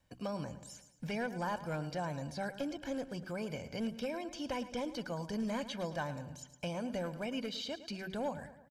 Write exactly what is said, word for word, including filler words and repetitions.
Moments. Their lab-grown diamonds are independently graded and guaranteed identical to natural diamonds, and they're ready to ship to your door.